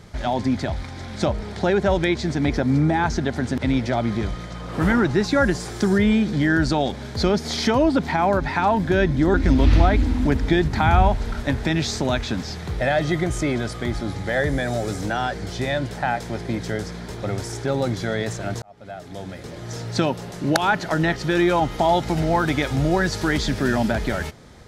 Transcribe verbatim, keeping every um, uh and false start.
all detail. So play with elevations. It makes a massive difference in any job you do. Remember, this yard is three years old. So it shows the power of how good your can look like with good tile and finish selections. And as you can see, the space was very minimal. It was not jam-packed with features, but it was still luxurious, and on top of that, low maintenance. So watch our next video and follow for more to get more inspiration for your own backyard.